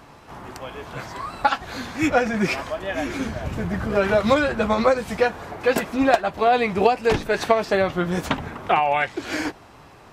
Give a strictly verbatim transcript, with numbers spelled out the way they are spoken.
Ah, c'est déc... décourageant. Moi, le moment, c'est quand, quand j'ai fini la, la première ligne droite, là, j'ai fait, je pense que j'étais allé un peu vite. Ah ouais.